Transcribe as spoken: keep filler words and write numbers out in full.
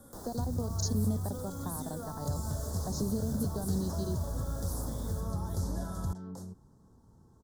Dylai fod tri neu bedwar car ar gael, felly hirwch ddigon i ni gyd.